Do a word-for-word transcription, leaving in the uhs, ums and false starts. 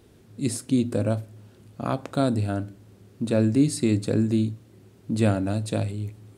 इसकी तरफ आपका ध्यान जल्दी से जल्दी जाना चाहिए।